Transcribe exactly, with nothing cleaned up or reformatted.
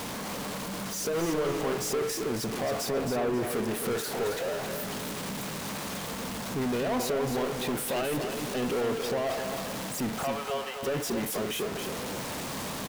seventy-one point six is approximate value for the first quartile. We may also want to find and or plot the probability density function.